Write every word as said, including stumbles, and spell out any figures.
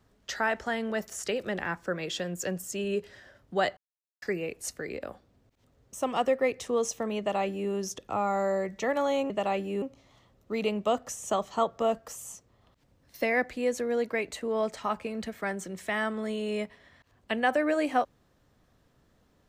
Try playing with statement affirmations and see what creates for you. Some other great tools for me that I used are journaling, that I use, reading books, self-help books. Therapy is a really great tool, talking to friends and family. Another really helpful